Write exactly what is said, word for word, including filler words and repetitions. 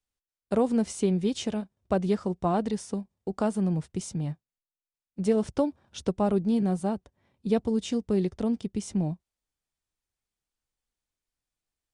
Ровно в семь вечера подъехал по адресу, указанному в письме. Дело в том, что пару дней назад я получил по электронке письмо,